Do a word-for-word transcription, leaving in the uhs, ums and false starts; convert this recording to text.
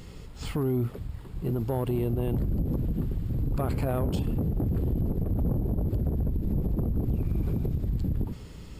through in the body and then back out.